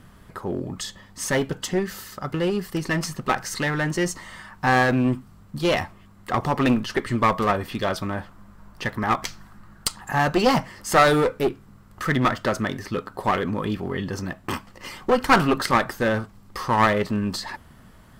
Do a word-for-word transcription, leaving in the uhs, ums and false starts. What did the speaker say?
called Sabertooth, I believe. These lenses, the black sclera lenses. Um, yeah, I'll pop a link in the description bar below if you guys want to check them out. Uh, but yeah, so it pretty much does make this look quite a bit more evil, really, doesn't it? Well, it kind of looks like the pride and